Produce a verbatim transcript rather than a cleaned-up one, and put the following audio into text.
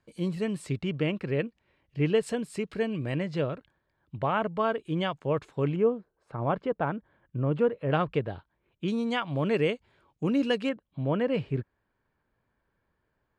ᱤᱧᱨᱮᱱ ᱥᱤᱴᱤᱵᱮᱝᱠ ᱨᱮᱱ ᱨᱤᱞᱮᱥᱚᱱᱥᱤᱯ ᱨᱮᱱ ᱢᱚᱱᱮᱡᱟᱨ ᱵᱟᱨ ᱵᱟᱨ ᱤᱧᱟᱹᱜ ᱯᱳᱨᱴᱯᱷᱳᱞᱤᱭᱳ ᱥᱟᱶᱟᱨ ᱪᱮᱛᱟᱱ ᱱᱚᱡᱚᱨ ᱮᱲᱟᱣ ᱠᱮᱫᱟ ᱾ ᱤᱧ ᱤᱧᱟᱹᱜ ᱢᱚᱱᱮᱨᱮ ᱩᱱᱤ ᱞᱟᱹᱜᱤᱫ ᱢᱚᱱᱮᱨᱮ ᱦᱤᱨᱠᱷᱟᱹ